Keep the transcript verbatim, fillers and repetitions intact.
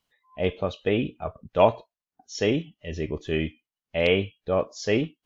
A plus B dot C is equal to A dot C.